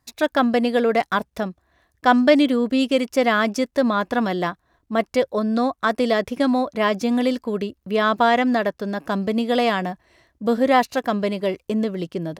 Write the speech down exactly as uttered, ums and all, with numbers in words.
രാഷ്ട്രകമ്പനികളുടെ അർത്ഥം കമ്പനി രൂപീകരിച്ച രാജ്യത്ത് മാത്രമല്ല മറ്റ് ഒന്നോ അതിലധികമോ രാജ്യങ്ങളിൽക്കൂടി വ്യാപാരം നടത്തുന്ന കമ്പനികളെയാണ് ബഹുരാഷ്ട്രകമ്പനികൾ എന്ന് വിളിക്കുന്നത്.